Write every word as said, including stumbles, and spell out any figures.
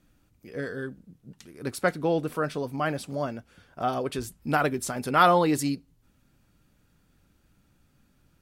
or an expected goal differential of minus one, uh, which is not a good sign. So not only is he